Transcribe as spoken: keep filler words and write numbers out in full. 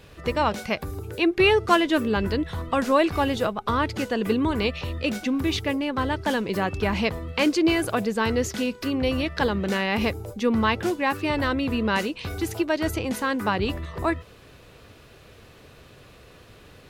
का वक्त है। इंपीरियल कॉलेज ऑफ लंदन और रॉयल कॉलेज ऑफ आर्ट के तलब इल्मों ने एक जुम्बिश करने वाला कलम इजाद किया है। इंजीनियर्स और डिजाइनर्स की एक टीम ने ये कलम बनाया है जो माइक्रोग्राफिया नामी बीमारी, जिसकी वजह से इंसान बारीक और